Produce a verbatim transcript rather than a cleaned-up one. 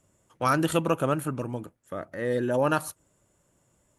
وعندي خبرة كمان في البرمجة، فلو انا